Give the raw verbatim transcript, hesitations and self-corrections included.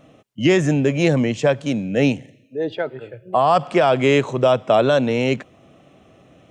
ये जिंदगी हमेशा की नहीं है। बेशक आपके आगे खुदा ताला ने एक